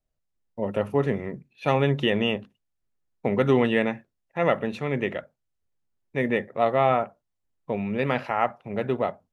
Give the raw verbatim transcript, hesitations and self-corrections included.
โอ้แต่พูดถึงช่องเล่นเกมนี่ผมก็ดูมาเยอะนะถ้าแบบเป็นช่วงเด็กๆอ่ะเด็กๆเราก็ผมเล่น Minecraft ผมก็ดูแบบ